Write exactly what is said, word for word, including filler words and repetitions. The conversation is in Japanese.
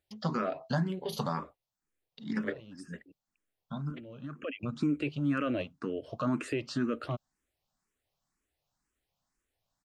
とか、ランニングコストがやばいですね。あの、その、やっぱり無菌的にやらないと、他の寄生虫が感